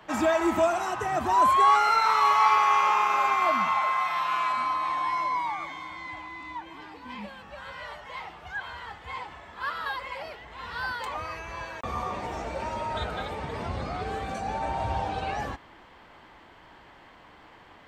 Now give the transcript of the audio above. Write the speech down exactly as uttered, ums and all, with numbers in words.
Is ready for Ate Foscom!